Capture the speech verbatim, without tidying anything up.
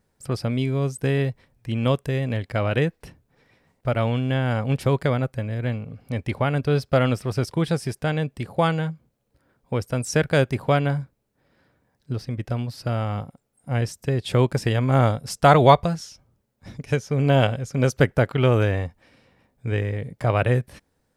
Nuestros amigos de Dinote en el Cabaret para una, un show que van a tener en, en Tijuana. Entonces, para nuestros escuchas, si están en Tijuana o están cerca de Tijuana, los invitamos a, a este show que se llama Star Guapas, que es, una, es un espectáculo de, de cabaret.